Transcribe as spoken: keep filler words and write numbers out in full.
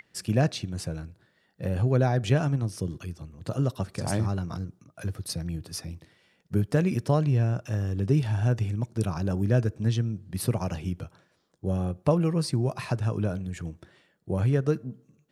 سكيلاتشي مثلا هو لاعب جاء من الظل أيضا وتألق في كأس العالم عام ألف وتسعمائة وتسعين. بالتالي إيطاليا لديها هذه المقدرة على ولادة نجم بسرعة رهيبة، وباولو روسي هو أحد هؤلاء النجوم. وهي